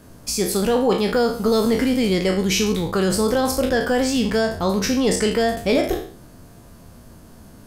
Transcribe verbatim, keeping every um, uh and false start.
сетсотработника. Главный критерий для будущего двухколесного транспорта – корзинка, а лучше несколько. Электро...